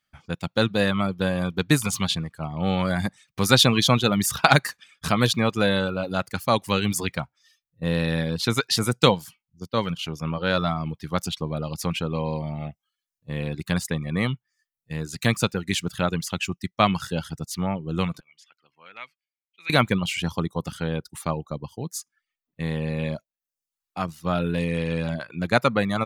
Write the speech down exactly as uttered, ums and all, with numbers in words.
לטפל בביזנס מה שנקרא, הוא פוזיישן ראשון של המשחק, חמש שניות להתקפה, הוא כבר עם זריקה, שזה, שזה טוב, זה טוב, אני חושב, זה מראה על המוטיבציה שלו ועל הרצון שלו להיכנס לעניינים, זה כן קצת הרגיש בתחילת המשחק שהוא טיפה מכריח את עצמו, ולא נותן למשחק לבוא אליו, שזה גם כן משהו שיכול לקרות אחרי תקופה ארוכה בחוץ, אבל נגעת בעניין